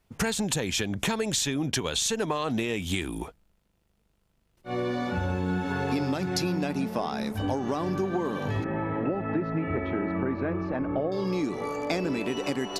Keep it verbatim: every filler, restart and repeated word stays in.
Presentation coming soon to a cinema near you. In nineteen ninety-five, around the world, Walt Disney Pictures presents an all-new animated entertainment.